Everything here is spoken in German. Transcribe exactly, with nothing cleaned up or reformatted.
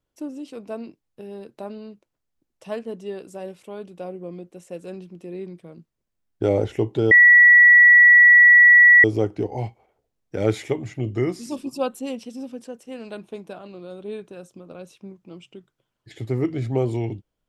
er sich und dann, äh, dann teilt er dir seine Freude darüber mit, dass er jetzt endlich mit dir reden kann. Ja, ich glaube, der, der sagt ja, oh, ja, ich glaube nicht nur Es ist so das. viel zu erzählen, ich hätte so viel zu erzählen und dann fängt er an und dann redet er erstmal dreißig Minuten am Stück. Ich glaube, der wird nicht mal so